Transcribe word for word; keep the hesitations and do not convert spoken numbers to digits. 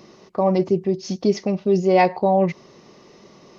Quand on était petit, qu'est-ce qu'on faisait? À quoi on jou